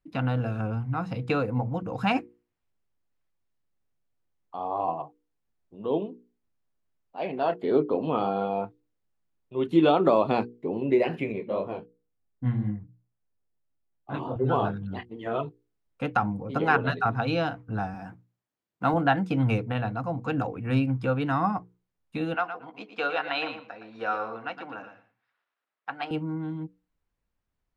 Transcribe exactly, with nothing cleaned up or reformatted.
cho nên là nó sẽ chơi ở một mức độ khác. Ờ, đúng. Thấy nó kiểu cũng uh, nuôi chí lớn đồ ha, cũng đi đánh chuyên nghiệp đồ ha. Ừ. Nói Ờ, chung đúng rồi, là nhắc nhớ. cái tầm của Tấn Anh á, tao thấy á, là nó muốn đánh chuyên nghiệp nên là nó có một cái đội riêng chơi với nó, chứ nó cũng ít chơi với anh em. Tại vì giờ nói chung là anh em